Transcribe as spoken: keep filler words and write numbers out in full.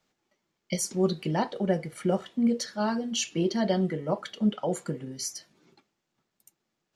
Es wurde glatt oder geflochten getragen, später dann gelockt und aufgelöst.